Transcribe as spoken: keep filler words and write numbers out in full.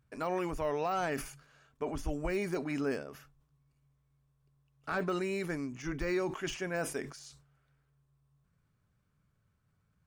not only with our life, but with the way that we live. I believe in Judeo-Christian ethics.